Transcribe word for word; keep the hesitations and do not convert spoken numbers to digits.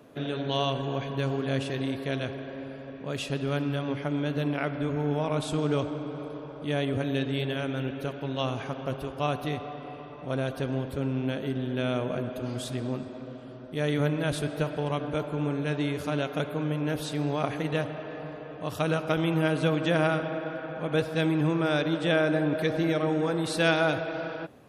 إلا الله وحده لا شريك له، وأشهد أن محمدًا عبده ورسوله. يا أيها الذين آمنوا اتقوا الله حق تقاته ولا تموتن إلا وأنتم مسلمون. يا أيها الناس اتقوا ربكم الذي خلقكم من نفس واحدة وخلق منها زوجها وبث منهما رجالا كثيرا ونساء،